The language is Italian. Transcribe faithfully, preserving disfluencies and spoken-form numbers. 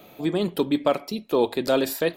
Movimento bipartito che dà l'effetto